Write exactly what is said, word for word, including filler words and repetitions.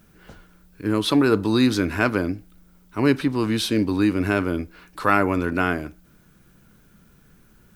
You know, somebody that believes in heaven, how many people have you seen believe in heaven cry when they're dying?